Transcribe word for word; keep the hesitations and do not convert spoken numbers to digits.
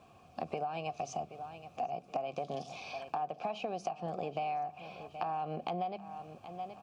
I'd be lying if I said that I, that I didn't. Uh, the pressure was definitely there, um, and then it, and then it